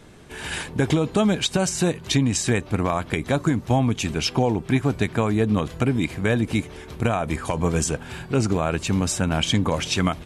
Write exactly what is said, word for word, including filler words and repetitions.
Dakle, o tome šta sve čini svet prvaka i kako im pomoći da školu prihvate kao jedno od prvih velikih pravih obaveza, razgovarat ćemo sa našim gošćama.